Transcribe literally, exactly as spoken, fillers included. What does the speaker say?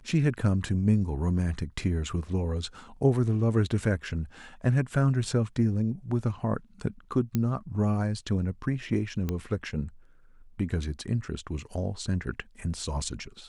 She had come to mingle romantic tears with Laura's over the lover's defection, and had found herself dealing with a heart that could not rise to an appreciation of affliction, because its interest was all centered in sausages.